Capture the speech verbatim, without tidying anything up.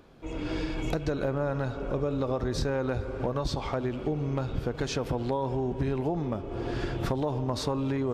أدى الأمانة وبلغ الرسالة ونصح للأمة فكشف الله به الغمة، فاللهم صل